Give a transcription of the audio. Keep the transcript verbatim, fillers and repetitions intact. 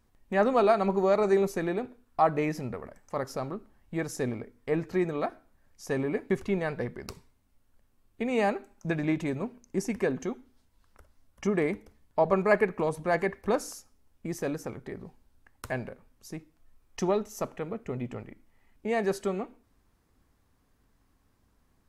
ഇനി അതുമല്ല നമുക്ക് വേറെ ഏതെങ്കിലും സെല്ലിലും ആ ഡേയ്സ് ഉണ്ട് ഇവിടെ. ഫോർ എക്സാമ്പിൾ ഈ ഒരു സെല്ലിൽ എൽ ത്രീ എന്നുള്ള സെല്ലിൽ ഫിഫ്റ്റീൻ ഞാൻ ടൈപ്പ് ചെയ്തു. ഇനി ഞാൻ ഇത് ഡിലീറ്റ് ചെയ്യുന്നു. Is equal to today open bracket close bracket plus ഈ സെല്ല് സെലക്ട് ചെയ്തു. Enter. C twelfth September twenty twenty. ഇനി ഞാൻ ജസ്റ്റ് ഒന്ന്